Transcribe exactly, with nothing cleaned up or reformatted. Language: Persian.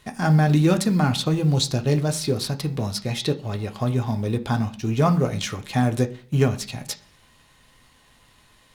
عملیات مرزهای مستقل و سیاست بازگشت قایق‌های حامل پناهجویان را اجرا کرد یاد کرد.